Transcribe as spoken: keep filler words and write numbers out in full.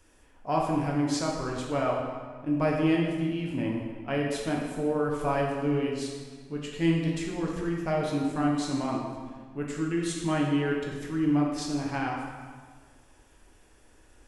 often having supper as well, and by the end of the evening I had spent four or five louis, which came to two or three thousand francs a month, which reduced my year to three months and a half.